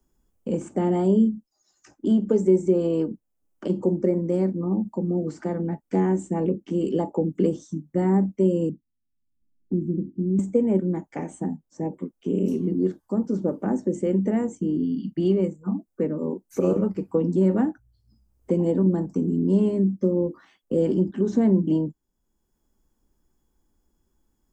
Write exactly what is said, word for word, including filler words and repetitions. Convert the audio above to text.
estar ahí. Y pues desde eh, comprender, ¿no? Cómo buscar una casa, lo que, la complejidad de, de- es tener una casa, o sea, porque Sí, vivir con tus papás, pues entras y vives, ¿no? Pero todo sí, lo que conlleva tener un mantenimiento, eh, incluso en limpieza